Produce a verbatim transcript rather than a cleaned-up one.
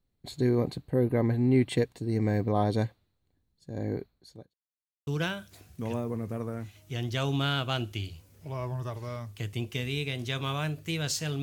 to do, we want to program a new chip to the immobilizer. So select. Hola, bona tarda. I en Jaume Avanti. Hola, bona tarda. Que tinc que dir que en Jaume Avanti va ser el